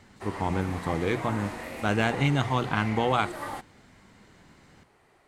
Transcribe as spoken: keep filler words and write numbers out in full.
رو کامل مطالعه کنه و در عین حال انواع و